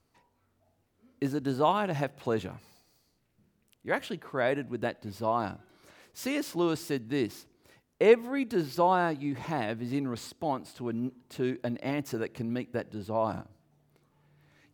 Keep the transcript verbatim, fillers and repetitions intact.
is a desire to have pleasure. You're actually created with that desire. C S Lewis said this: every desire you have is in response to, a, to an answer that can meet that desire.